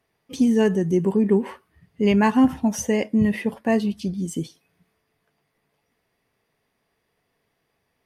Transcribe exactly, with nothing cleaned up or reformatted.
Lors de l'épisode des brûlots, les marins français ne furent pas utilisés.